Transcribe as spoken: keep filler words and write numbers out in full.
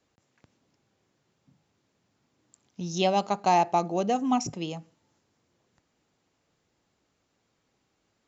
ева какая погода в москве